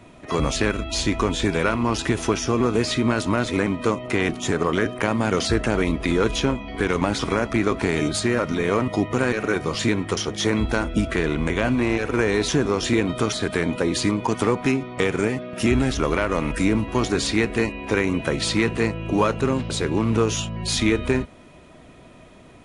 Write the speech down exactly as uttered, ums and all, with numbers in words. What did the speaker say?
Conocer, si consideramos que fue solo décimas más lento que el Chevrolet Camaro Z veintiocho, pero más rápido que el Seat León Cupra R doscientos ochenta y que el Megane R S doscientos setenta y cinco Trophy R, quienes lograron tiempos de siete, treinta y siete, cuatro segundos, siete.